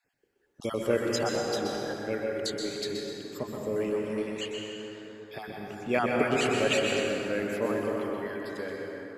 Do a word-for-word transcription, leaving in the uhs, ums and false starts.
They are very talented and very motivated from a very young age. And yeah, I'm pretty sure that should be very foreign looking here today.